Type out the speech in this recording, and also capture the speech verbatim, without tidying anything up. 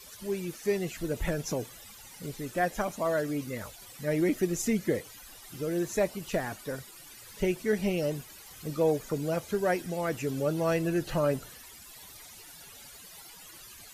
before you finish with a pencil. You see, that's how far I read now. Now you ready for the secret? You go to the second chapter, take your hand and go from left to right margin, one line at a time.